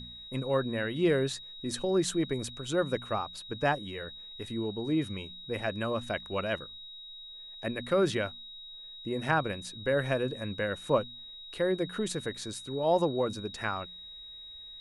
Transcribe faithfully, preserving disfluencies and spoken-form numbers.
In ordinary years, these holy sweepings preserve the crops, but that year, if you will believe me, they had no effect whatever. At Nicosia, the inhabitants, bareheaded and barefoot, carried the crucifixes through all the wards of the town